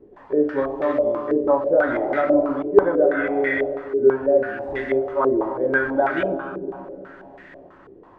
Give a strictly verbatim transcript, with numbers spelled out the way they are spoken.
Et pour tandis, et sans soyons, la nourriture est variée, le lait, c'est des foyaux, et le mari,